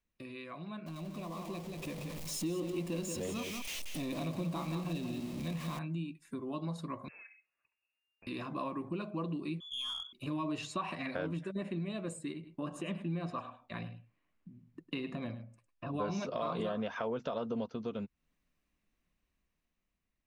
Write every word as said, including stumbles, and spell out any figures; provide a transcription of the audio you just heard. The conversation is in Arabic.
إيه، عموما انا ممكن ابعت لك صيغه اي تي اس كده. ماشي. إيه، انا كنت عاملها للمنحه عندي في رواد مصر الرقميه. إيه، هبقى اوريه لك برضو ايه. هو مش صح يعني، هو حلو. مش ده مية في المية، بس إيه، هو تسعين في المية صح يعني. إيه تمام. هو عموما بس انا اه عايز يعني حاولت على قد ما تقدر